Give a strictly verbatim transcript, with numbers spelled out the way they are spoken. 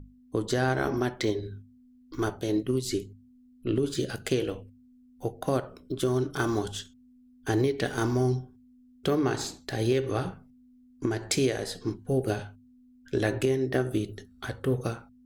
Ojara Martin Mapinduzi, Lucy Akelo, Okot John Amos, Anita Among, Thomas Tayeba, Matthias Mpuga, Lagen David Atuka,